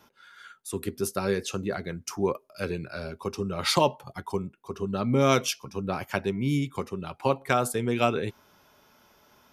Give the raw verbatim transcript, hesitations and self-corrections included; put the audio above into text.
So gibt es da jetzt schon die Agentur, äh, den äh, Kotunda Shop, Kotunda Merch, Kotunda Akademie, Kotunda Podcast, den wir gerade